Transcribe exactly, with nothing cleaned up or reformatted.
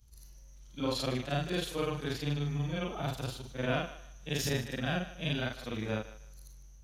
Los habitantes fueron creciendo en número hasta superar el centenar en la actualidad.